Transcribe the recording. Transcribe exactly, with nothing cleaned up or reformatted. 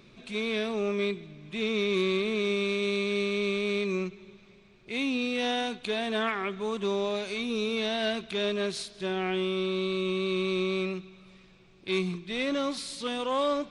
يوم الدين إياك نعبد وإياك نستعين اهدنا الصراط